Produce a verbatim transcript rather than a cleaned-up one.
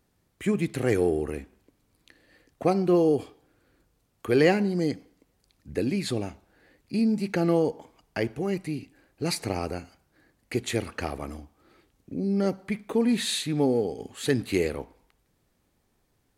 più di tre ore, quando quelle anime dell'isola indicano ai poeti la strada che cercavano, un piccolissimo sentiero.